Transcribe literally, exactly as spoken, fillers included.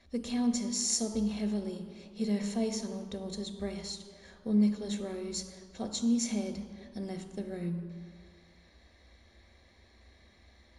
The Countess, sobbing heavily, hid her face on her daughter's breast, while Nicholas rose, clutching his head, and left the room.